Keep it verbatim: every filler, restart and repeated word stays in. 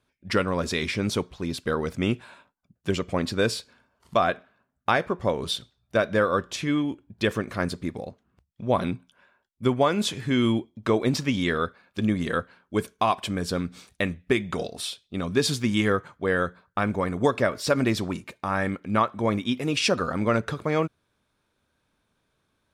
generalization, so please bear with me. There's a point to this. But I propose that there are two different kinds of people. One, the ones who go into the year, the new year, with optimism and big goals. You know, this is the year where I'm going to work out seven days a week. I'm not going to eat any sugar. I'm going to cook my own